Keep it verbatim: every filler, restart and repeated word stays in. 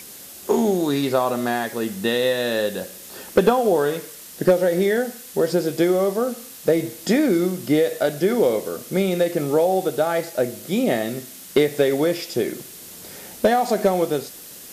Ooh, he's automatically dead. But don't worry, because right here, where it says a do-over, they do get a do-over, meaning they can roll the dice again if they wish to. They also come with this